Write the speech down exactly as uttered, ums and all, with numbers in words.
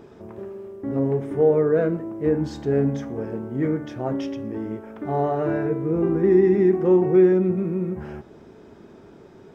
Though for an instant when you touched me, I believed the whim